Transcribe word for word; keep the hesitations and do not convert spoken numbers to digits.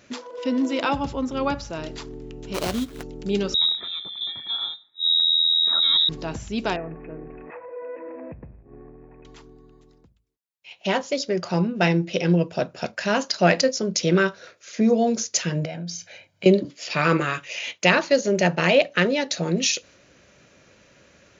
finden Sie auch auf unserer Website p m Bindestrich dass Sie bei uns sind. Herzlich willkommen beim P M Report Podcast, heute zum Thema Führungstandems in Pharma. Dafür sind dabei Anja Tonsch